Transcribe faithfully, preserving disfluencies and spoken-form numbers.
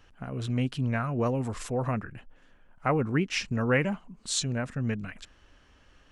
I was making now well over four hundred. I would reach Nareda soon after midnight.